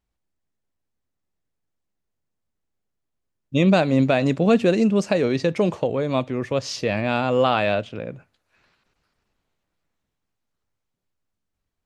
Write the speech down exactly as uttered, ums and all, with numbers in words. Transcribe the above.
明白明白。你不会觉得印度菜有一些重口味吗？比如说咸呀、辣呀之类的。